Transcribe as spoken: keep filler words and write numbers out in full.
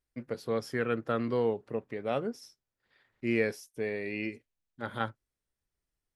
Empezó así rentando propiedades y este, y, ajá.